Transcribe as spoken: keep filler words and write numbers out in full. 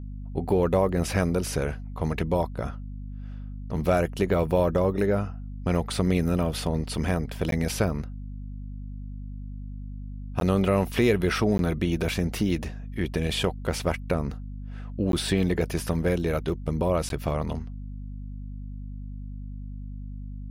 och gårdagens händelser kommer tillbaka. De verkliga och vardagliga, men också minnen av sånt som hänt för länge sedan. Han undrar om fler visioner bidar sin tid ute i den tjocka svärtan, osynliga tills de väljer att uppenbara sig för honom.